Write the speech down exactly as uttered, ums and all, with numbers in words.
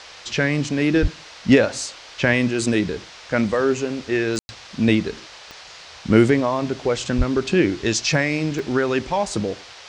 change needed? Yes, change is needed. Conversion is needed. Moving on to question number two. Is change really possible?